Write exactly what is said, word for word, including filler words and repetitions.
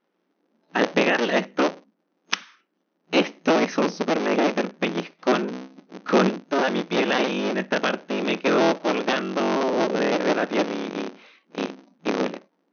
al pegarle a esto, esto hizo un super mega hiper pellizcón con toda mi piel ahí en esta parte y me quedó colgando de, de la piel y, y, y duele.